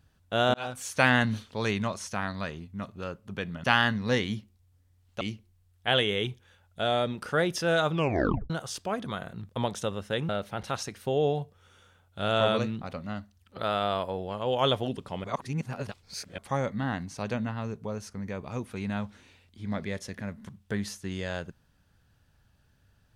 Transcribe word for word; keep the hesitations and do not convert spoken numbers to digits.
Uh, Stan Lee, not Stan Lee, not the, the Binman. Stan Lee. L E E. Um, creator of no Spider-Man, amongst other things. Uh, Fantastic Four. Um, Probably. I don't know. Uh, oh, oh, I love all the comics. Private Man, so I don't know how well this is going to go, but hopefully, you know, he might be able to kind of boost the... Uh, the